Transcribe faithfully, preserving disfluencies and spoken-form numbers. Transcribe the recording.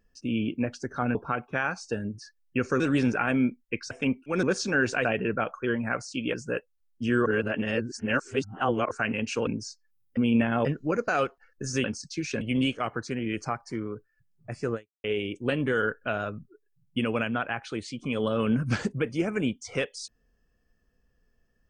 the Next Econo podcast. And, you know, for the reasons I'm excited, I think one of the listeners I cited about Clearinghouse C D is that you're that Ned's and they're facing a lot of financial needs. I mean, now, and what about, this is an institution, a unique opportunity to talk to, I feel like a lender, uh, you know, when I'm not actually seeking a loan, but, but do you have any tips